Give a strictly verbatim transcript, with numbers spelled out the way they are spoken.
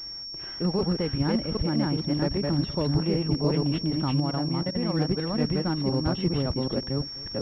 როგორ ხდებიან ერთმანეთის მიმართ განსხვავებული ეთნიკური ნიშნის გამო ადამიანები, რომლებიც წლების განმავლობაში გვერდისკვეთს.